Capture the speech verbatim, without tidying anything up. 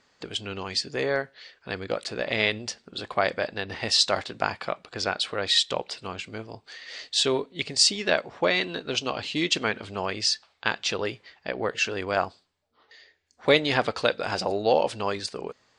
there was no noise there, and then we got to the end, there was a quiet bit, and then the hiss started back up because that's where I stopped the noise removal. So you can see that when there's not a huge amount of noise, actually it works really well. When you have a clip that has a lot of noise though,